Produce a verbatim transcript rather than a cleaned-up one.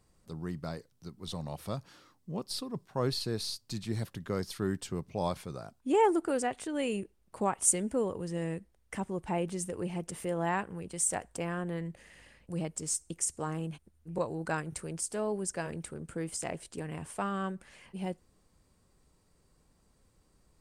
the rebate that was on offer. What sort of process did you have to go through to apply for that? Yeah, look, it was actually quite simple. It was a couple of pages that we had to fill out, and we just sat down and we had to explain what we were going to install was going to improve safety on our farm. We had